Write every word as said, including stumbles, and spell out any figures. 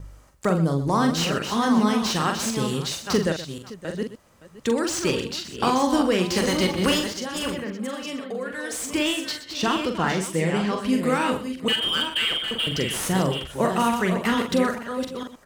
From the launch your online shop stage to the door stage, all the way to the did we just get a million orders stage, Shopify's there to help you grow. Whether it's soap or offering outdoor